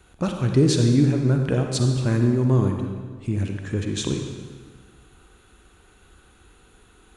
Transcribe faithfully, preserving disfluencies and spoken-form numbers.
But I dare say you have mapped out some plan in your mind, he added courteously.